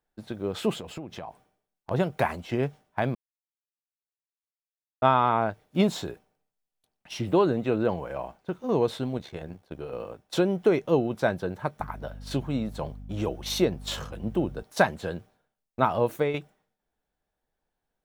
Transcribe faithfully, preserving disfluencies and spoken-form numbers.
这个束手束脚，好像感觉还……那因此，许多人就认为哦，这个俄罗斯目前这个针对俄乌战争，他打的似乎一种有限程度的战争，那而非